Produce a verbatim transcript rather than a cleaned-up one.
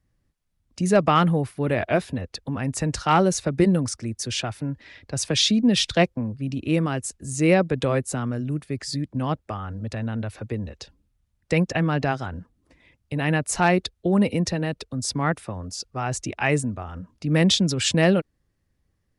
Dieser Bahnhof wurde eröffnet, um ein zentrales Verbindungsglied zu schaffen, das verschiedene Strecken wie die ehemals sehr bedeutsame Ludwig-Süd-Nord-Bahn miteinander verbindet. Denkt einmal daran. In einer Zeit ohne Internet und Smartphones war es die Eisenbahn, die Menschen so schnell und